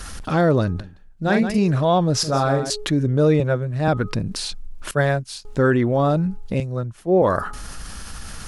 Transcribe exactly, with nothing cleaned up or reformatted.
Ireland, nineteen homicides to the million of inhabitants. France, thirty-one. England, four.